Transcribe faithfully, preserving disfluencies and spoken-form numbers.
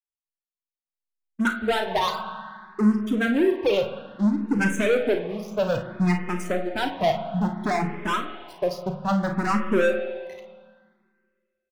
Ma guarda, ultimamente, l'ultima serie che ho visto che mi ha appassionato tanto è Vecchiotta, sto aspettando però che